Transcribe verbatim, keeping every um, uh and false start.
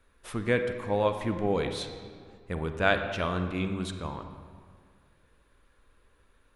Forget to call off your boys. And with that, John Dean was gone.